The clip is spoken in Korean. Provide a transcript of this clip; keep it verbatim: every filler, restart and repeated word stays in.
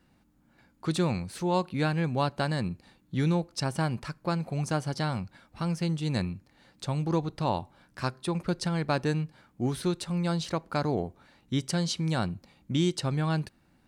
그중 수억 위안을 모았다는 윤옥자산 탁관공사 사장 황센쥐는 정부로부터 각종 표창을 받은 우수 청년 실업가로 이천십 년 미 저명한